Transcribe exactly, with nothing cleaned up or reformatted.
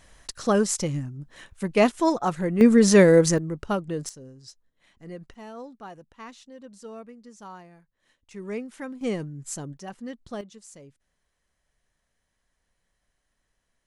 close to him, forgetful of her new reserves and repugnances, and impelled by the passionate, absorbing desire to wring from him some definite pledge of safety.